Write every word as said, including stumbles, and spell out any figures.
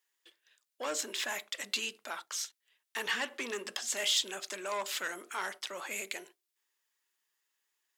was in fact a deed box and had been in the possession of the law firm Arthur O'Hagan.